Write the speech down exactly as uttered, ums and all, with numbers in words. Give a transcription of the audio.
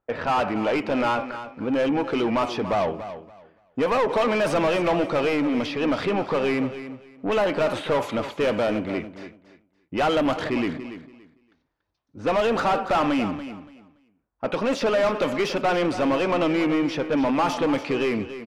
אחד עם להיט ענק ונעלמו כלעומת שבאו. יבואו כל מיני זמרים לא מוכרים עם השירים הכי מוכרים, ואולי לקראת הסוף נפתיע באנגלית. יאללה מתחילים. זמרים חד פעמים. התוכנית של היום תפגיש אותם עם זמרים אנונימיים שאתם ממש לא מכירים,